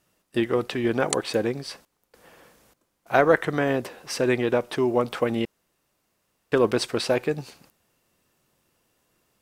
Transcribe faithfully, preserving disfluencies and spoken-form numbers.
you go to your network settings. I recommend setting it up to one hundred twenty kilobits per second.